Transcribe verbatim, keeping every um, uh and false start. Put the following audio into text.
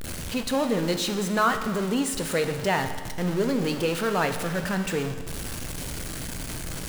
He told him that she was not in the least afraid of death and willingly gave her life for her country.